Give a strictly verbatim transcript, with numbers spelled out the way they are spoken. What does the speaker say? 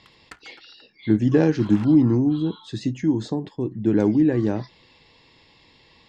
Le village de Bouinouz se situe au centre de la wilaya.